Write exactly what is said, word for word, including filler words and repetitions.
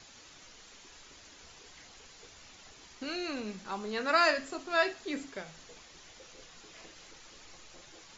Хм, а мне нравится твоя киска.